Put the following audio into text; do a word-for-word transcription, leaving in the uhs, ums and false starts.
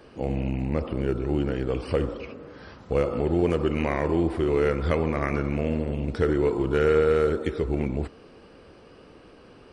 أمة يدعون إلى الخير ويأمرون بالمعروف وينهون عن المنكر وأولئك هم المفلحون.